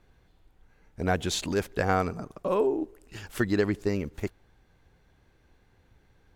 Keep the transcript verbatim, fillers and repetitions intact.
And I just lift down and I, oh, forget everything and pick